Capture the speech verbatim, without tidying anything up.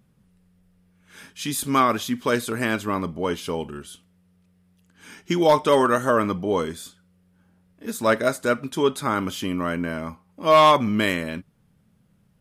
She smiled as she placed her hands around the boy's shoulders. He walked over to her and the boys. It's like I stepped into a time machine right now. Oh, man.